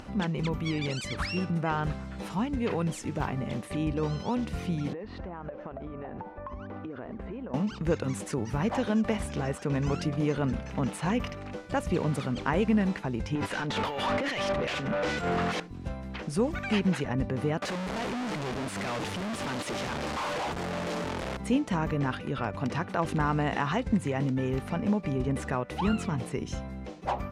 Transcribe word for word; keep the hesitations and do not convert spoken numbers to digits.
Bergmann Immobilien zufrieden waren, freuen wir uns über eine Empfehlung und viele Sterne von Ihnen. Ihre Empfehlung wird uns zu weiteren Bestleistungen motivieren und zeigt, dass wir unserem eigenen Qualitätsanspruch gerecht werden. So geben Sie eine Bewertung bei Immobilien Scout vierundzwanzig an. Zehn Tage nach Ihrer Kontaktaufnahme erhalten Sie eine Mail von Immobilien Scout vierundzwanzig.